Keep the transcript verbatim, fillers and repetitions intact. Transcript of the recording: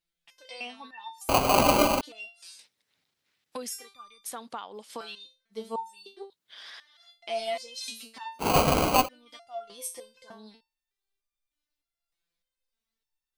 é, home office, porque o escritório de São Paulo foi devolvido. É, a gente ficava na Avenida Paulista, então